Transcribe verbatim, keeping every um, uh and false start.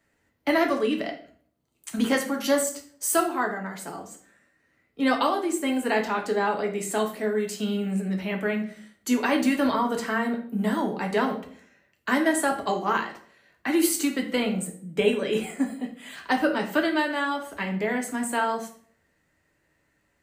And I believe it because we're just so hard on ourselves. You know, all of these things that I talked about, like these self-care routines and the pampering, do I do them all the time? No, I don't. I mess up a lot. I do stupid things daily. I put my foot in my mouth. I embarrass myself.